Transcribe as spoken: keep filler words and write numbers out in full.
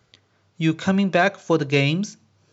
You coming back for the games?